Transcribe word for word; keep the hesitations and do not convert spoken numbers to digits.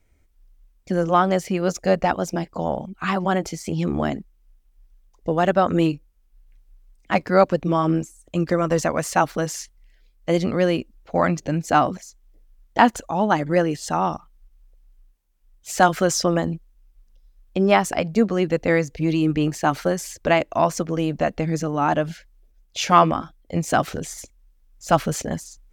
Because as long as he was good, that was my goal. I wanted to see him win. But what about me? I grew up with moms and grandmothers that were selfless, that didn't really pour into themselves. That's all I really saw. Selfless women. And yes, I do believe that there is beauty in being selfless, but I also believe that there is a lot of trauma in selfless, selflessness.